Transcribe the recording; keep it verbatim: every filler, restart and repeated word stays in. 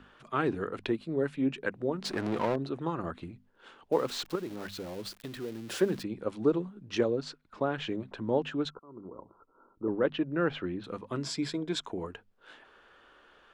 either of taking refuge at once in the arms of monarchy, or of splitting ourselves into an infinity of little, jealous, clashing, tumultuous commonwealths, the wretched nurseries of unceasing discord,